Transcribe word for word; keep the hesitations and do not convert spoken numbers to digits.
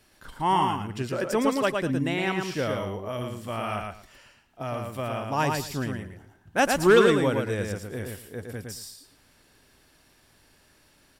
Con, which is, it's, it's almost, almost like, like the NAMM show of, uh, of uh, live streaming. That's, That's really, really what, what it is, if, if, if it's...